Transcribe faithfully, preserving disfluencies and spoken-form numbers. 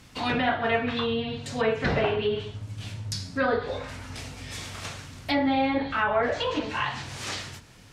ornament, whatever you need, toys for baby. Really cool. And then our inking pad.